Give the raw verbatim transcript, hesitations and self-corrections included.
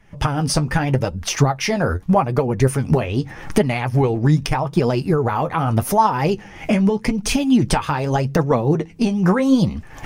upon some kind of obstruction or want to go a different way, the nav will recalculate your route on the fly and will continue to highlight the road in green.